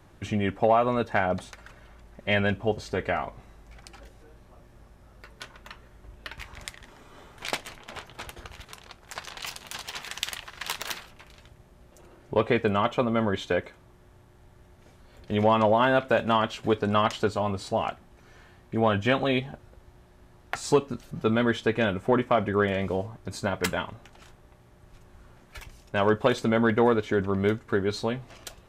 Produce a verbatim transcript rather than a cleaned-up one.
is you need to pull out on the tabs and then pull the stick out. Locate the notch on the memory stick, and you want to line up that notch with the notch that's on the slot. You want to gently slip the, the memory stick in at a forty-five degree angle and snap it down. Now replace the memory door that you had removed previously.